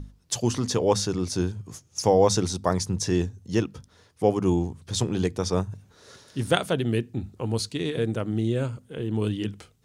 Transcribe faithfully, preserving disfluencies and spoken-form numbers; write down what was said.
trussel til oversættelse for oversættelsesbranchen til hjælp? Hvor vil du personligt lægge dig så? I hvert fald i midten, og måske endda mere imod hjælp.